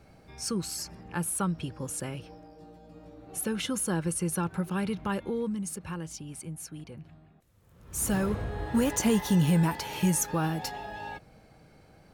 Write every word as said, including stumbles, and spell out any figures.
S U S, as some people say. Social services are provided by all municipalities in Sweden. So, we're taking him at his word.